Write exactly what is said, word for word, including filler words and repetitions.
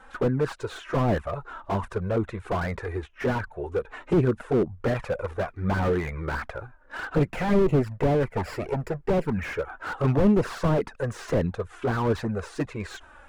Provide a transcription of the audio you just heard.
When Mister Stryver, after notifying to his jackal that he had thought better of that marrying matter, had carried his delicacy into Devonshire, and when the sight and scent of flowers in the city